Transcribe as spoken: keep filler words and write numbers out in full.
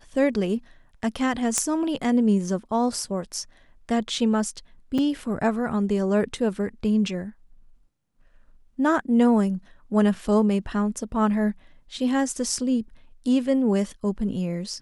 Thirdly, a cat has so many enemies of all sorts that she must be forever on the alert to avert danger. Not knowing when a foe may pounce upon her, she has to sleep even with open ears.